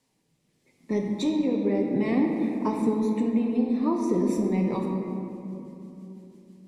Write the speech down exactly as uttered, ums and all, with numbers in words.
The gingerbread men are forced to live in houses made of